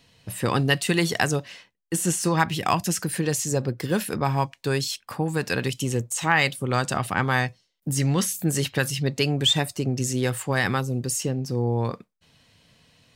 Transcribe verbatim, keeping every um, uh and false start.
Für. Und natürlich, also ist es so, habe ich auch das Gefühl, dass dieser Begriff überhaupt durch Covid oder durch diese Zeit, wo Leute auf einmal, sie mussten sich plötzlich mit Dingen beschäftigen, die sie ja vorher immer so ein bisschen so